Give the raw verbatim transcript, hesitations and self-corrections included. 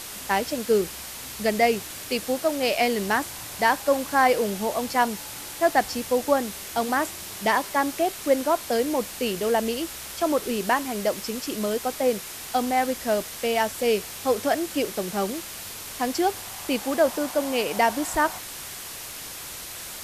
tái tranh cử. Gần đây, tỷ phú công nghệ Elon Musk đã công khai ủng hộ ông Trump. Theo tạp chí Phố Quân, ông Musk đã cam kết quyên góp tới một tỷ đô la Mỹ cho một ủy ban hành động chính trị mới có tên America pê a xê, hậu thuẫn cựu Tổng thống. Tháng trước, tỷ phú đầu tư công nghệ David Sacks